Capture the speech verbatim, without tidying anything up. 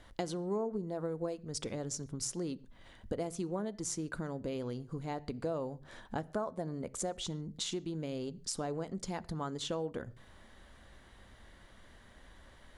As a rule, we never wake Mister Edison from sleep, but as he wanted to see Colonel Bailey, who had to go, I felt that an exception should be made, so I went and tapped him on the shoulder.